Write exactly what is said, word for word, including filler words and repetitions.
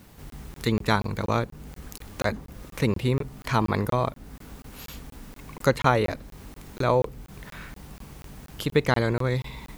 จริงจังแต่ว่าแต่สิ่งที่ทำมันก็ก็ใช่อ่ะแล้วคิดไปไกลแล้วนะเว้ย